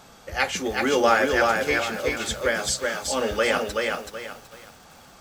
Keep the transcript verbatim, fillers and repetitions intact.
actual, actual real live application of this craft on a layout. layout.